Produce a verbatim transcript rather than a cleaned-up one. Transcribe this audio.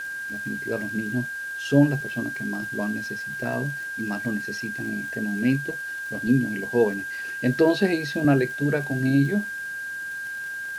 en definitiva los niños son las personas que más lo han necesitado y más lo necesitan en este momento, los niños y los jóvenes. Entonces hice una lectura con ellos